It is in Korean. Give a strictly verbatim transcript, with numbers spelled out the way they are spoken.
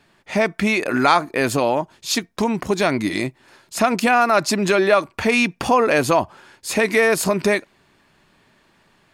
해피락에서 식품 포장기, 상쾌한 아침 전략 페이펄에서 세계 선택